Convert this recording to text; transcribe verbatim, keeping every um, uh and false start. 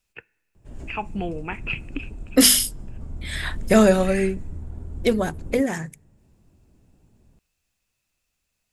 Khóc mù mắt. Trời ơi, nhưng mà ý là